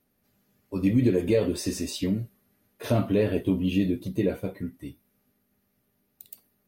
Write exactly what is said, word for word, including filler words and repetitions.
Au début de la guerre de Sécession, Crumpler est obligé de quitter la faculté.